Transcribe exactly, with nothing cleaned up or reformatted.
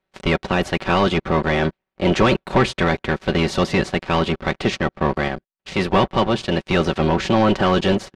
the Applied Psychology program and Joint Course Director for the Associate Psychology Practitioner program. She is well published in the fields of emotional intelligence,